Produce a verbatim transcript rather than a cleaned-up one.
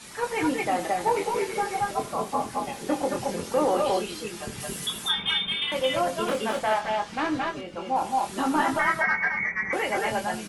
カフェみたいなこういうどこもすごい美味しいんだったけど入れ方なんだけれども名前がどれが何だったんです